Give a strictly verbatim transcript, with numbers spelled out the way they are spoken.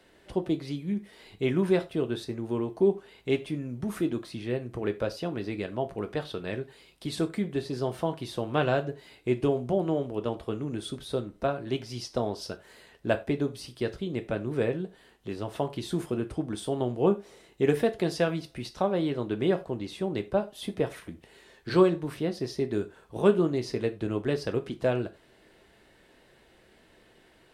trop exigu et l'ouverture de ces nouveaux locaux est une bouffée d'oxygène pour les patients mais également pour le personnel qui s'occupe de ces enfants qui sont malades et dont bon nombre d'entre nous ne soupçonnent pas l'existence. La pédopsychiatrie n'est pas nouvelle, les enfants qui souffrent de troubles sont nombreux et le fait qu'un service puisse travailler dans de meilleures conditions n'est pas superflu. Joël Bouffiès essaie de redonner ses lettres de noblesse à l'hôpital